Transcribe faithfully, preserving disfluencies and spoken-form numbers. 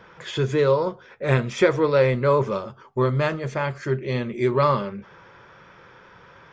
Seville and Chevrolet Nova were manufactured in Iran.